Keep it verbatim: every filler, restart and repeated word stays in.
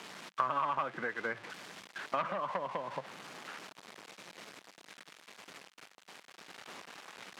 아 그래 그래.